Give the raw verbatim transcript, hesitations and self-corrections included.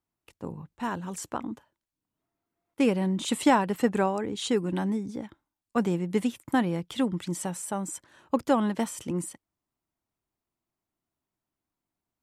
och pärlhalsband. Det är den tjugofjärde februari tjugohundranio och det vi bevittnar är kronprinsessans och Daniel Westlings